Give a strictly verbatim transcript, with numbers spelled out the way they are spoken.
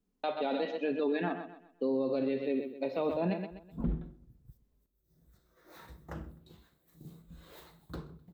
आप ज्यादा स्ट्रेस दोगे ना, तो अगर जैसे ऐसा होता है ना